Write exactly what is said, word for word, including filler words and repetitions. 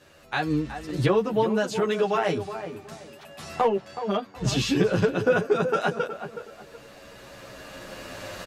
Um, you're the one that's running away. Oh, huh?